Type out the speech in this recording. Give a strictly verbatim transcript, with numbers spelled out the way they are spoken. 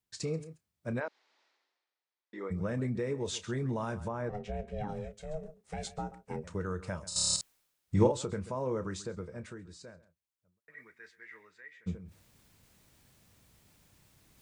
sixteenth, announced viewing landing day will stream live via the YouTube, Facebook, and Twitter accounts. You also can follow every step of entry, descent, and landing with this visualization.